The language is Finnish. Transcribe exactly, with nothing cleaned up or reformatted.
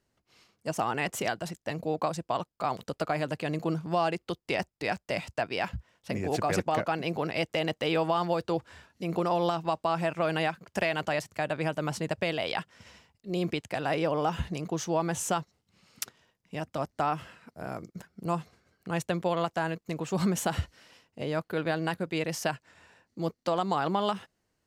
ja saaneet sieltä sitten kuukausipalkkaa, mutta totta kai heiltäkin on niin kuin vaadittu tiettyjä tehtäviä sen niin, kuukausipalkan pelkkä... niin kuin eteen, että ei ole vaan voitu niin kuin olla vapaaherroina ja treenata ja sitten käydä viheltämässä niitä pelejä. Niin pitkällä ei olla niin kuin Suomessa. Ja tota, no naisten puolella tämä nyt niin kuin Suomessa ei ole kyllä vielä näköpiirissä, mutta tuolla maailmalla